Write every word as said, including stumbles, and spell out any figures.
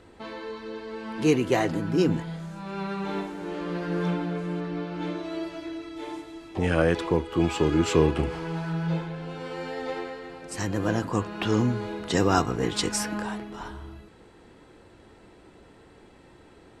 Geri geldin değil mi? Nihayet korktuğum soruyu sordum. Sen de bana korktuğum cevabı vereceksin galiba.